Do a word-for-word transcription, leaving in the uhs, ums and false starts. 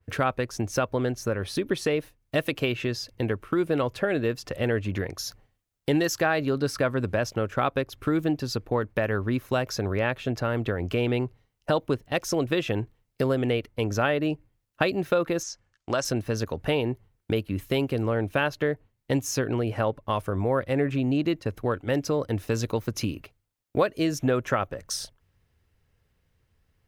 nootropics and supplements that are super safe, efficacious, and are proven alternatives to energy drinks. In this guide, you'll discover the best nootropics proven to support better reflex and reaction time during gaming, help with excellent vision, eliminate anxiety, heighten focus, lessen physical pain, make you think and learn faster, and certainly help offer more energy needed to thwart mental and physical fatigue. What is nootropics?